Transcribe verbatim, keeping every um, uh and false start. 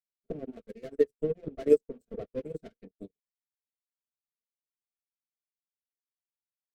como material de estudio en varios conservatorios argentinos.